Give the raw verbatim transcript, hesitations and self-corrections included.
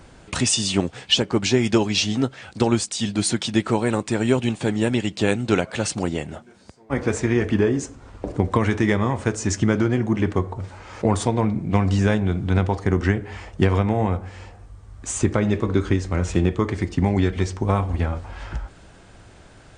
Précision, chaque objet est d'origine, dans le style de ceux qui décoraient l'intérieur d'une famille américaine de la classe moyenne. Avec la série Happy Days, donc quand j'étais gamin, en fait, c'est ce qui m'a donné le goût de l'époque. On le sent dans le, dans le design de, de n'importe quel objet. Il y a vraiment, euh, c'est pas une époque de crise, voilà, c'est une époque effectivement où il y a de l'espoir, où il y a